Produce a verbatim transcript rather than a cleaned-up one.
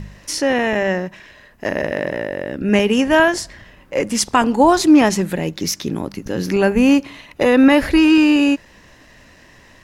Ε, ε, μερίδας ε, της παγκόσμιας εβραϊκής κοινότητας, δηλαδή ε, μέχρι